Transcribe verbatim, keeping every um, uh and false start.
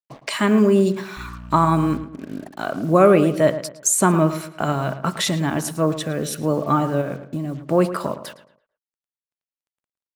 can we um, uh, worry that some of uh, Akshanar's voters will either, you know, boycott